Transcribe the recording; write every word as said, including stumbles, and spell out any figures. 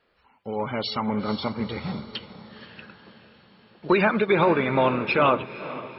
Or has someone done something to him? We happen to be holding him on charges.